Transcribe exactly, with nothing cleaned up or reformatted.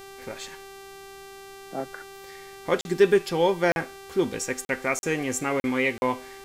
klasie. Tak. Choć gdyby czołowe kluby z Ekstraklasy nie znały mojego